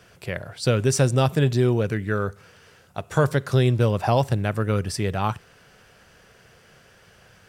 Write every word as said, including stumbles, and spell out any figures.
care. So this has nothing to do whether you're a perfect clean bill of health and never go to see a doctor.